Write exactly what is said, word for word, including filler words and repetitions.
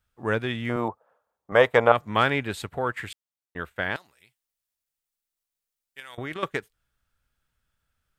whether you make enough money to support your, your family. You know, we look at